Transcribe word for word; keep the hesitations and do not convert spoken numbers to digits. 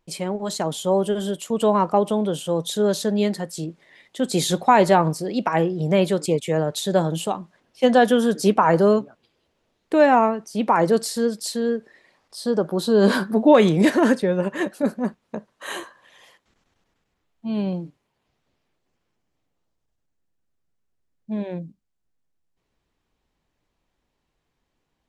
以前我小时候就是初中啊、高中的时候吃了生腌才几就几十块这样子，一百以内就解决了，吃的很爽。现在就是几百都，对啊，几百就吃吃吃的不是不过瘾，觉得，嗯嗯